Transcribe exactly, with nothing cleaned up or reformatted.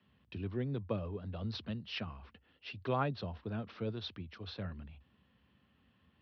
Delivering the bow and unspent shaft, she glides off without further speech or ceremony.